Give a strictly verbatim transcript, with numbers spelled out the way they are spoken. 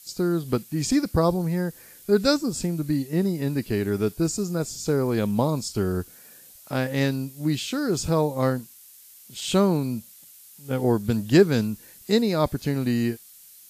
But do you see the problem here? There doesn't seem to be any indicator that this is necessarily a monster, uh, and we sure as hell aren't shown or been given any opportunity